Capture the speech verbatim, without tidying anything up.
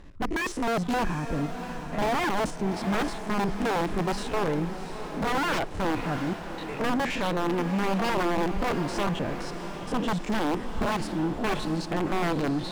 But these things do happen, and all students must come here for this story. They're not, thank heaven, overshadowing of more vital and important subjects, such as drink, poisoning, horses, and all others.